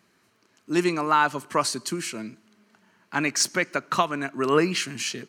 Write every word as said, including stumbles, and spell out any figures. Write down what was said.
living a life of prostitution and expect a covenant relationship